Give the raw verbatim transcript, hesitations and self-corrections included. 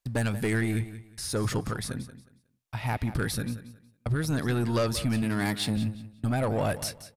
been a very social person, a happy person, a person that really loves human interaction no matter what.